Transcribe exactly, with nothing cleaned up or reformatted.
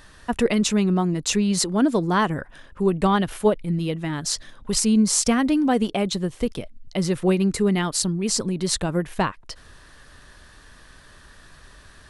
After entering among the trees, one of the latter, who had gone afoot in the advance, was seen standing by the edge of the thicket, as if waiting to announce some recently discovered fact.